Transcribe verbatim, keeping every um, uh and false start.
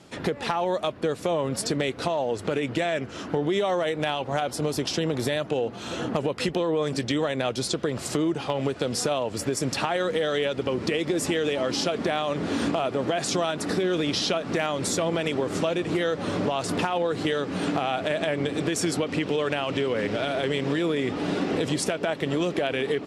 could power up their phones to make calls. But again, where we are right now, perhaps the most extreme example of what people are willing to do right now just to bring food home with themselves. This entire area, the bodegas here, they are shut down. Uh, the restaurants clearly shut down. So many were flooded here, lost power here, uh, and this is what people are now doing. Uh, I mean, really, if you step back and you look at it, it